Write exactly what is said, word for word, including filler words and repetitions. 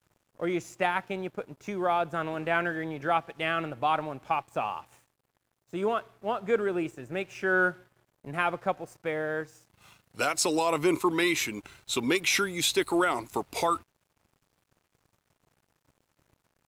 Or you stacking, you're putting two rods on one downrigger and you drop it down and the bottom one pops off. So you want, want good releases. Make sure and have a couple spares. That's a lot of information, so make sure you stick around for part